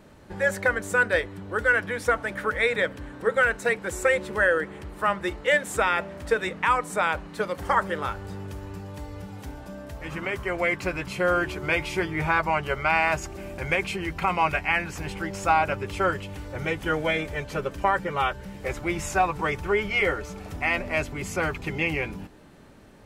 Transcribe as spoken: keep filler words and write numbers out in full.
This coming Sunday, we're going to do something creative. We're going to take the sanctuary from the inside to the outside to the parking lot. As you make your way to the church, make sure you have on your mask and make sure you come on the Anderson Street side of the church and make your way into the parking lot as we celebrate three years and as we serve communion.